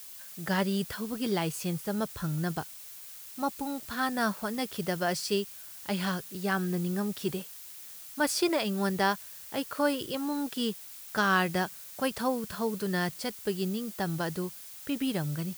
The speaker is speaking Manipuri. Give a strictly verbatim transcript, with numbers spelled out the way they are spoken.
ꯒꯥꯔꯤ ꯊꯧꯕꯒꯤ ꯂꯥꯏꯁꯦꯟꯁ ꯑꯃ ꯐꯪꯅꯕ ꯃꯄꯨꯡ ꯐꯥꯅ ꯍꯣꯠꯅꯈꯤꯗꯕ ꯑꯁꯤ ꯑꯩꯍꯥꯛ ꯌꯥꯝꯅ ꯅꯤꯉꯝꯈꯤꯗꯦ ꯫ ꯃꯁꯤꯅ ꯑꯩꯉꯣꯟꯗ ꯑꯩꯈꯣꯏ ꯏꯃꯨꯡꯒꯤ ꯀꯥꯔꯗ ꯀꯣꯏꯊꯧ ꯊꯧꯗꯨꯅ ꯆꯠꯄꯒꯤ ꯅꯤꯡꯇꯝꯕ ꯑꯗꯨ ꯄꯤꯕꯤꯔꯝꯒꯅꯤ ꯫